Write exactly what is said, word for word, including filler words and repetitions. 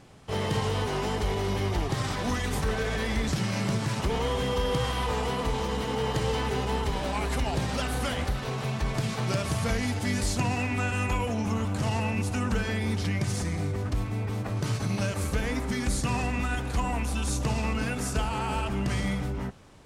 Faith is the song that overcomes the raging sea. And let faith be the song that calms the storm inside me.